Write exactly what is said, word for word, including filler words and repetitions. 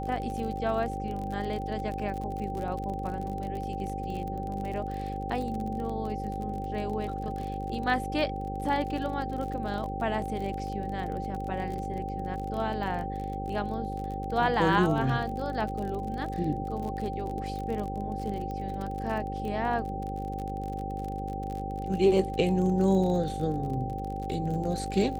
y si ya voy a escribir una letra ya queda configurado como paga número y sigue escribiendo un número. Ay no, eso es un revuelto. Y más que, ¿sabe qué es lo más duro que me ha dado? Para seleccionar, o sea, para seleccionar toda la, digamos, toda la, la A bajando, la columna, sí. Como que yo, uy, pero ¿cómo selecciono acá? ¿Qué hago? Juliet, en unos, en unos, ¿qué?